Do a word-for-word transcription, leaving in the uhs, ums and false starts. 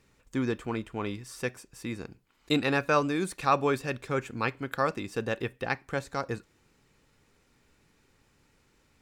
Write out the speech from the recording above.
through the twenty twenty-six season. In N F L news, Cowboys head coach Mike McCarthy said that if Dak Prescott is